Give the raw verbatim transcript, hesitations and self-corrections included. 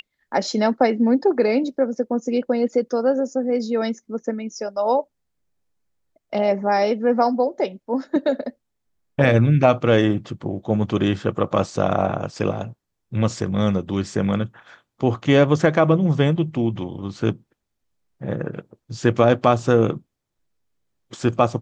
A China é um país muito grande para você conseguir conhecer todas essas regiões que você mencionou. É, vai levar um bom tempo. É, não dá para ir, tipo, como turista para passar, sei lá, uma semana, duas semanas, porque você acaba não vendo tudo. Você, você vai, passa, você passa